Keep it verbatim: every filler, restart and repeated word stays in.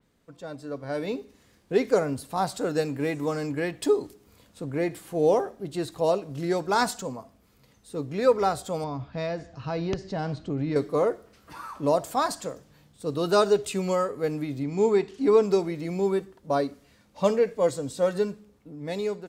more chances of having recurrence faster than grade one and grade two. So, grade four, which is called glioblastoma. So, glioblastoma has highest chance to reoccur lot faster. So, those are the tumor when we remove it, even though we remove it by one hundred percent surgeon, many of the